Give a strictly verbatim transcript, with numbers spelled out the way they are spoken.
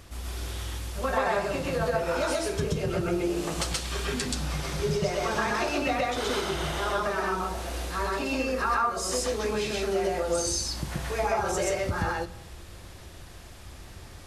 What I have picked up yesterday in the meeting is that when I came back to Alabama, I came out of a situation that was where I was at my